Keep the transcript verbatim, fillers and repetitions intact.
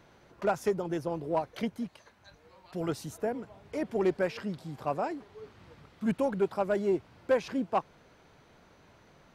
placés dans des endroits critiques pour le système et pour les pêcheries qui y travaillent, plutôt que de travailler pêcherie par